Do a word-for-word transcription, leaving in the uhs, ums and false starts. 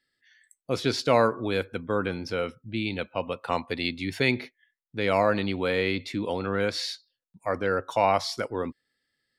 Let's just start with the burdens of being a public company. Do you think they are in any way too onerous? Are there costs that were